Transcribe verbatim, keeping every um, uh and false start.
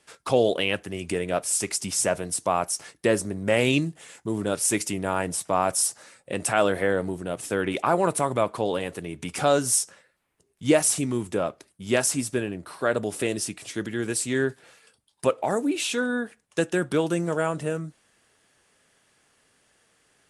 Cole Anthony getting up sixty-seven spots. Desmond Main moving up sixty-nine spots. And Tyler Herro moving up thirty. I want to talk about Cole Anthony because, yes, he moved up. Yes, he's been an incredible fantasy contributor this year. But are we sure that they're building around him?